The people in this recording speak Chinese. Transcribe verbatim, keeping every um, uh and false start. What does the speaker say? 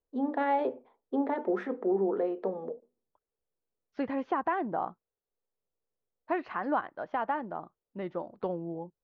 应该应该不是哺乳类动物。所以它是下蛋的，它是产卵的、下蛋的那种动物。